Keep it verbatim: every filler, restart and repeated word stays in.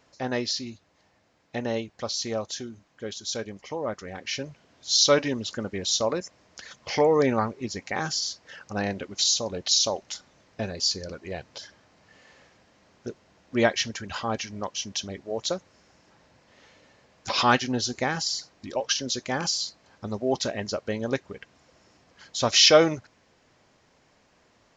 NaC, Na plus C l two goes to sodium chloride reaction. Sodium is going to be a solid, chlorine is a gas, and I end up with solid salt, NaCl at the end. The reaction between hydrogen and oxygen to make water. The hydrogen is a gas, the oxygen is a gas, and the water ends up being a liquid. So I've shown